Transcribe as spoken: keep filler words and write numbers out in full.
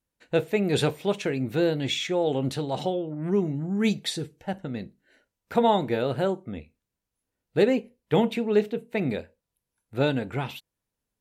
Her fingers are fluttering Verna's shawl until the whole room reeks of peppermint. Come on, girl, help me. Libby, don't you lift a finger. Verna grasps.